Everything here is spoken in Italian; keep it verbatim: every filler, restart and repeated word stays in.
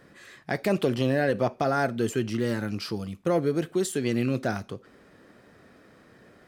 accanto al generale Pappalardo e ai suoi gilet arancioni. Proprio per questo viene notato